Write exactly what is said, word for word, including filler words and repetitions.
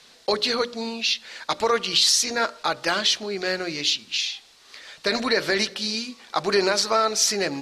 Otěhotníš a porodíš syna a dáš mu jméno Ježíš. Ten bude veliký a bude nazván synem